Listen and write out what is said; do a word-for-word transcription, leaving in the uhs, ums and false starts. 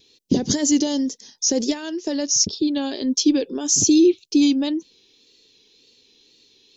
Herr Präsident, seit Jahren verletzt China in Tibet massiv die Menschen.